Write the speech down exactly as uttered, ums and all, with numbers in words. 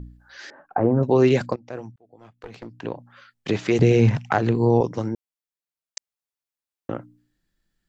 Ahí me podrías contar un poco más, por ejemplo, ¿prefieres algo donde